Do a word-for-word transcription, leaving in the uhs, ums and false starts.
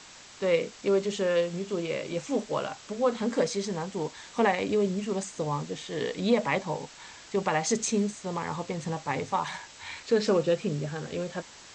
对，因为就是女主也也复活了，不过很可惜是男主后来因为女主的死亡就是一夜白头，就本来是青丝嘛，然后变成了白发，这个是我觉得挺遗憾的，因为他